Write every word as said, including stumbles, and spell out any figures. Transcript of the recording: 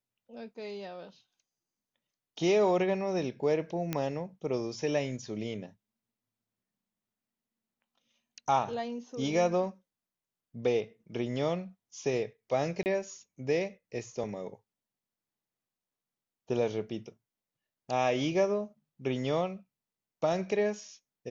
Ok, a ver. ¿Qué órgano del cuerpo humano produce la insulina? A, La insulina. hígado, B, riñón, C, páncreas, D, estómago. Te las repito. A, hígado, riñón, páncreas,